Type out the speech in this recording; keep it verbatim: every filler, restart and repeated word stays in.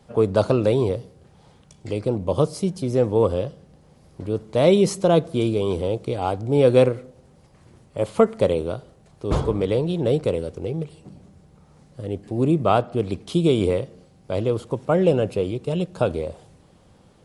कोई दखल नहीं है, लेकिन बहुत सी चीज़ें वो हैं जो तय इस तरह की गई हैं कि आदमी अगर एफर्ट करेगा तो उसको मिलेंगी, नहीं करेगा तो नहीं मिलेंगी। यानी पूरी बात जो लिखी गई है पहले उसको पढ़ लेना चाहिए क्या लिखा गया है।